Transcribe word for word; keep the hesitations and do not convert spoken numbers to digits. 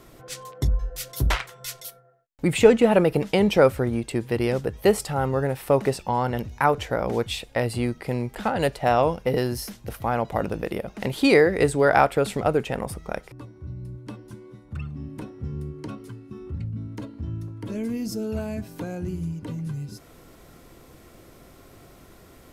We've showed you how to make an intro for a YouTube video, but this time we're going to focus on an outro, which, as you can kind of tell, is the final part of the video. And here is where outros from other channels look like. There is a life I lead in this